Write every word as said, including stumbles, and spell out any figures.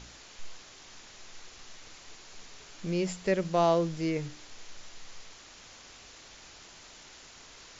мистер балди